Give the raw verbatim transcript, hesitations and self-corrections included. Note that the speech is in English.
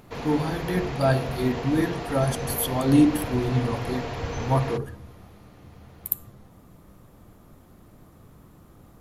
Provided by a dual-thrust solid-fuel rocket motor.